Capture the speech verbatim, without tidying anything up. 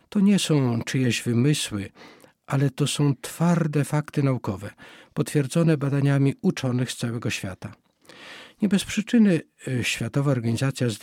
To nie są czyjeś wymysły, ale to są twarde fakty naukowe, potwierdzone badaniami uczonych z całego świata. Nie bez przyczyny Światowa Organizacja